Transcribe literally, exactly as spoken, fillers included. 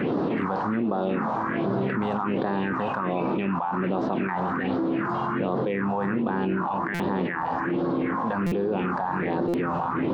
và nhưng mà miền ông ca thế còn nhưng bạn mình đo xong ngày này rồi về môi những bạn ông ca hai đăng lưới ông ca gà thì